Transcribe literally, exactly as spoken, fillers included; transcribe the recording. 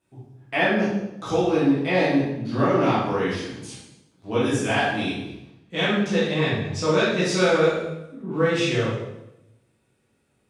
M colon N drone operations. What does that mean? M to N. So that it's a ratio.